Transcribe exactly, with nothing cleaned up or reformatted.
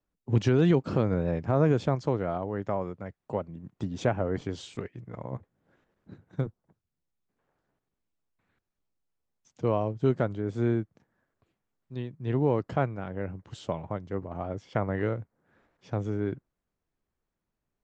我觉得有可能诶，它那个像臭脚丫味道的那罐里底下还有一些水，你知道吗？对啊，就感觉是你你如果看哪个人很不爽的话，你就把它像那个像是